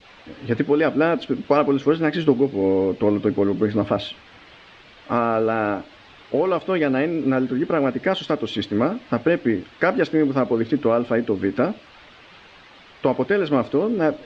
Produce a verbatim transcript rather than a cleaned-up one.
Γιατί πολύ απλά, πάρα πολλές φορές δεν αξίζει τον κόπο το όλο το υπόλοιπο που έχεις να φας. Αλλά όλο αυτό για να, είναι, να λειτουργεί πραγματικά σωστά το σύστημα, θα πρέπει κάποια στιγμή που θα αποδειχτεί το α ή το β, το αποτέλεσμα αυτό να